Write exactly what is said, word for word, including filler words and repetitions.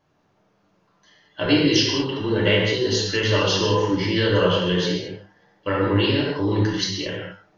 Havia viscut com un heretge després de la seua fugida de l'església, però moria com un cristià.